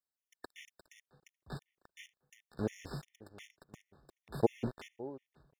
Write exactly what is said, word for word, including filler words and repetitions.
Food